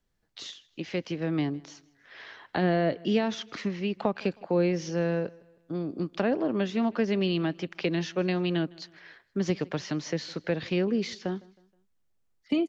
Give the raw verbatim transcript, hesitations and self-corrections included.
efetivamente. Ah, e acho que vi qualquer coisa, um, um trailer, mas vi uma coisa mínima, tipo que nem chegou nem um minuto. Mas aquilo pareceu-me ser super realista. Sim,